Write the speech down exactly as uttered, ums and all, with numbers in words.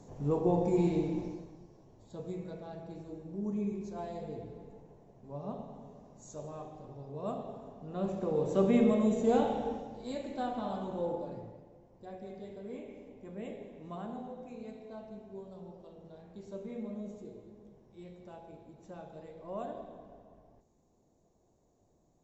लोगों की सभी प्रकार की जो बुरी इच्छाएं है वह समाप्त हो, वह नष्ट हो, सभी मनुष्य एकता का अनुभव करें। क्या कहते हैं कवि कि भाई मानवों की एकता की पूर्ण हो कल्पना कि सभी मनुष्य एकता की इच्छा करें और